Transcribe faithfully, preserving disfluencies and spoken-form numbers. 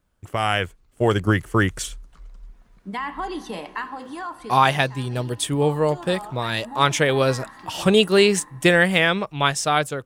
Five for the Greek Freaks. I had the number two overall pick. My entree was honey glazed dinner ham. My sides are